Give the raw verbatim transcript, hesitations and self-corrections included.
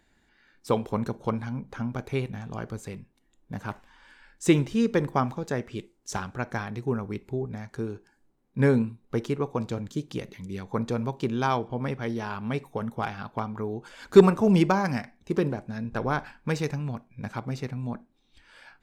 ส่งผลกับคนทั้งทั้งประเทศนะ ร้อยเปอร์เซ็นต์ นะครับสิ่งที่เป็นความเข้าใจผิดสามประการที่คุณอวิทย์พูดนะคือหนึ่งไปคิดว่าคนจนขี้เกียจอย่างเดียวคนจนเพราะกินเหล้าเพราะไม่พยายามไม่ขวนขวายหาความรู้คือมันคงมีบ้างอ่ะที่เป็นแบบนั้นแต่ว่าไม่ใช่ทั้งหมดนะครับไม่ใช่ทั้งหมด